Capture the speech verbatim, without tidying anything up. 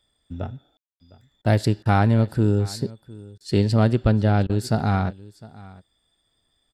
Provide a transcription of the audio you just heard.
ไตรสิกขาเนี่ยก็คือศีลสมาธิปัญญาหรือสะอาด